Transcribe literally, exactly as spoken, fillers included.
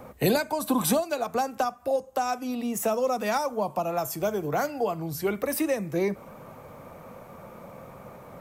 En la construcción de la planta potabilizadora de agua para la ciudad de Durango, anunció el presidente,